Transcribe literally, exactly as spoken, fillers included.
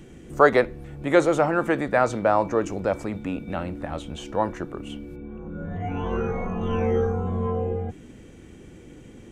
frigate, because those one hundred fifty thousand battle droids will definitely beat nine thousand stormtroopers.